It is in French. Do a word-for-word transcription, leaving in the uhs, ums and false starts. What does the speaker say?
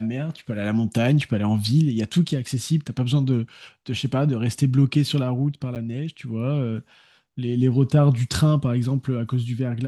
mer, tu peux aller à la montagne, tu peux aller en ville, il y a tout qui est accessible. T'as pas besoin de, de, je sais pas, de rester bloqué sur la route par la neige, tu vois. Euh, les, les retards du train, par exemple, à cause du verglas,